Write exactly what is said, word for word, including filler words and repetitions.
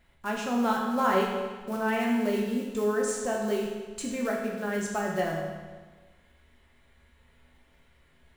I shall not like, when I am Lady Doris Studley, to be recognized by them.